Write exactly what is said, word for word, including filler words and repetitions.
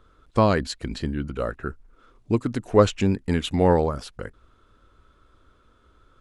Besides, continued the doctor, look at the question in its moral aspect.